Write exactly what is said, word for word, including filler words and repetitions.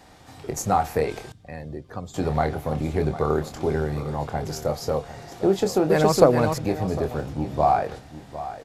it's not fake. And it comes through the microphone. You hear the birds twittering and all kinds of stuff. So it was just, so, and also I wanted to give him a different vibe.